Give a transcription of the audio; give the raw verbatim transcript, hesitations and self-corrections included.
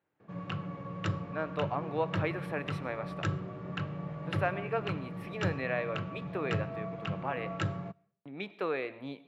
なんと暗号は解読されてしまいました。そしてアメリカ軍に次の狙いはミッドウェーだということがバレ、ミッドウェーに